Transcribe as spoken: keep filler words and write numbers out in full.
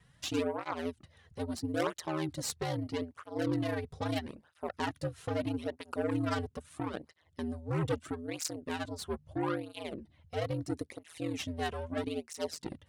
She arrived. There was no time to spend in preliminary planning, for active fighting had been going on at the front, and the wounded from recent battles were pouring in, adding to the confusion that already existed.